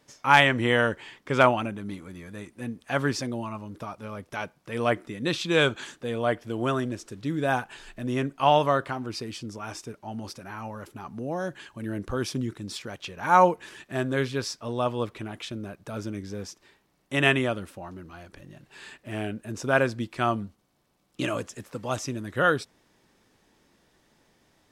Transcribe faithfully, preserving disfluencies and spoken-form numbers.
I am here because I wanted to meet with you. They and every single one of them thought they're like that. They liked the initiative. They liked the willingness to do that. And the all of our conversations lasted almost an hour, if not more. When you're in person, you can stretch it out. And there's just a level of connection that doesn't exist in any other form, in my opinion. And and so that has become, you know, it's it's the blessing and the curse.